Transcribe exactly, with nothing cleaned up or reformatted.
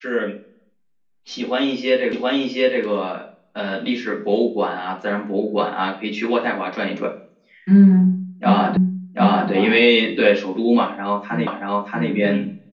是喜欢一些这个喜欢一些这个呃历史博物馆啊、自然博物馆啊，可以去渥太华转一转嗯啊啊，对，因为对首都嘛，然后它那然后它那边